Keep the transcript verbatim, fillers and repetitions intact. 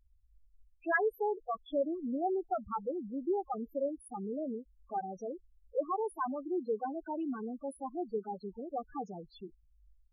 ଟ୍ରାଇଫେଡ୍ ପକ୍ଷରୁ ନିୟମିତ ଭାବେ ଭିଡିଓ କନଫରେନ୍ସ ସମ୍ମିଳନୀ କରାଯାଇ ଏହାର ସାମଗ୍ରୀ ଯୋଗାଣକାରୀମାନଙ୍କ ସହ ଯୋଗାଯୋଗ ରଖାଯାଉଛି।